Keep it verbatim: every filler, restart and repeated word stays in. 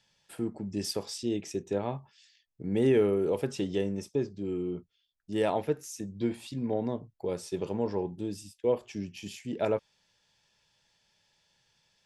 feu, coupe des sorciers, et cetera. Mais euh, en fait, il y, a il y a une espèce de... il y a, en fait, c'est deux films en un, quoi. C'est vraiment genre deux histoires. Tu, tu suis à la